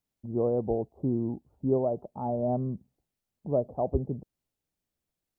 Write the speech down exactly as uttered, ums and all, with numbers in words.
enjoyable to feel like I am like helping to